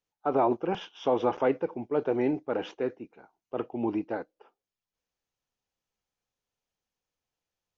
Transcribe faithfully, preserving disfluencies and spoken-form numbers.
A d'altres se'ls afaita completament per estètica, per comoditat.